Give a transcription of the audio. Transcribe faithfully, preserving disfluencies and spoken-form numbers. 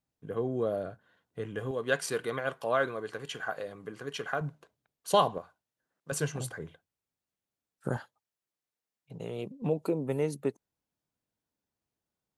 اللي هو اللي هو بيكسر جميع القواعد وما بيلتفتش لح... يعني ما بيلتفتش لحد، صعبة بس مش إمم. مستحيلة. فاهم. يعني ممكن بنسبة